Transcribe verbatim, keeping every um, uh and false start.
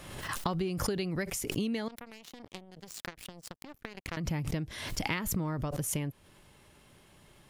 I'll be including Rick's email information in the description, so feel free to contact him to ask more about the Sand